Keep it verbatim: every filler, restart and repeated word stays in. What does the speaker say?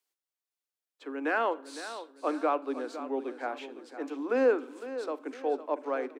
To renounce ungodliness and worldly passions, and to live self-controlled, upright,